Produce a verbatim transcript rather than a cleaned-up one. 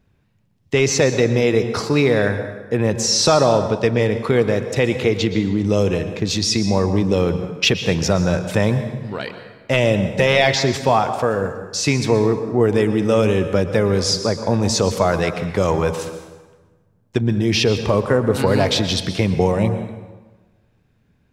They said they made it clear, and it's subtle, but they made it clear that Teddy K G B reloaded, because you see more reload chip things on the thing. Right. And they actually fought for scenes where where they reloaded, but there was like only so far they could go with the minutia of poker before mm-hmm. it actually just became boring.